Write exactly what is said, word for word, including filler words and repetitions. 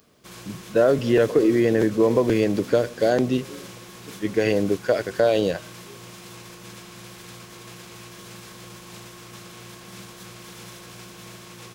Ndababwira ko ibintu bigomba guhinduka kandi bigahinduka aka kanya.